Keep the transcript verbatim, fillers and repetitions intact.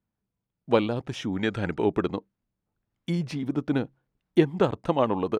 വല്ലാത്ത ശൂന്യത അനുഭവപ്പെടുന്നു. ഈ ജീവിതത്തിന് എന്തർത്ഥമാണുള്ളത്?